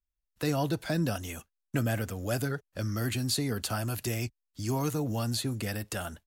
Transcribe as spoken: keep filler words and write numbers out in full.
They all depend on you. No matter the weather, emergency, or time of day, you're the ones who get it done.